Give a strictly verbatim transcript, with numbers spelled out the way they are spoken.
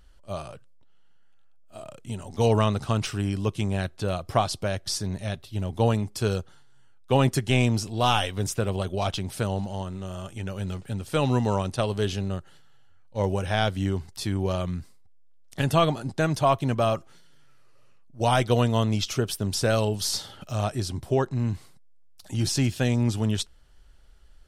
uh, uh, you know, go around the country looking at uh, prospects and at, you know, going to going to games live instead of like watching film on, uh, you know, in the in the film room or on television or or what have you. To um, and talking about them talking about why going on these trips themselves uh, is important. You see things when you're